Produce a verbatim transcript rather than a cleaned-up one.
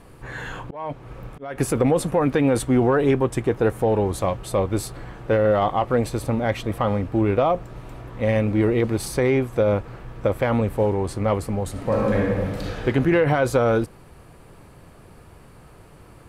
Well, like I said, the most important thing is we were able to get their photos up. So this, their uh, operating system actually finally booted up, and we were able to save the, the family photos, and that was the most important thing. The computer has a